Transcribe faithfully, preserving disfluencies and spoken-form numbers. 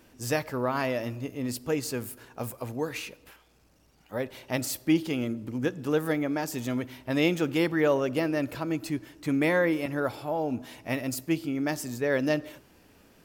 Zechariah in, in his place of, of, of worship, right? And speaking and delivering a message. And, we, and the angel Gabriel, again, then coming to, to Mary in her home and, and speaking a message there. And then